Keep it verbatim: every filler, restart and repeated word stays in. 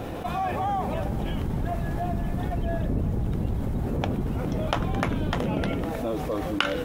That was close to that.